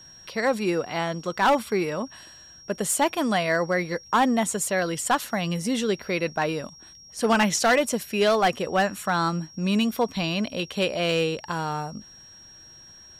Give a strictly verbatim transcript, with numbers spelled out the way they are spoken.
care of you and look out for you. But the second layer, where you're unnecessarily suffering, is usually created by you. So when I started to feel like it went from meaningful pain, aka um,